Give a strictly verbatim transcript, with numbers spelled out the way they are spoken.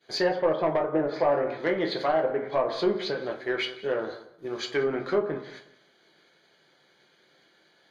See, that's what I was talking about, it being a slight inconvenience. If I had a big pot of soup sitting up here, uh, you know, stewing and cooking,